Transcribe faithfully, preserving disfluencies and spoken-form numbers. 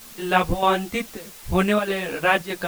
लाभान्वित होने वाले राज्य का